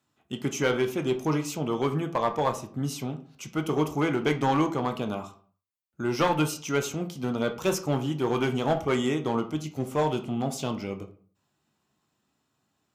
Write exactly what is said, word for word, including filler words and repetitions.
et que tu avais fait des projections de revenus par rapport à cette mission, tu peux te retrouver le bec dans l'eau comme un canard. Le genre de situation qui donnerait presque envie de redevenir employé dans le petit confort de ton ancien job.